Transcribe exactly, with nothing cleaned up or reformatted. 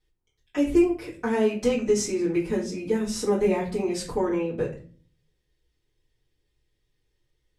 I think I dig this season because yes, some of the acting is corny, but